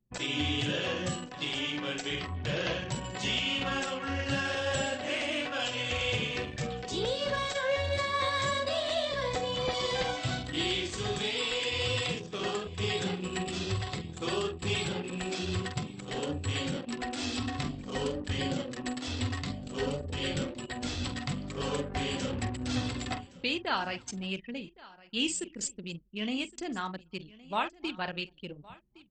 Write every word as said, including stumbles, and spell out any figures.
தீர ஜீவன் விட்ட ஜீவனுள்ள தேவனே ஜீவனுள்ள தேவனே இயேசுவே ஸ்தோத்திரம் ஸ்தோத்திரம் ஸ்தோத்திரம் ஸ்தோத்திரம் ஸ்தோத்திரம் ஸ்தோத்திரம். வேத ஆராய்ச்சி நேயர்களை இயேசு கிறிஸ்துவின் இணையற்ற நாமத்தில் வாழ்த்தி வரவேற்கிறோம்.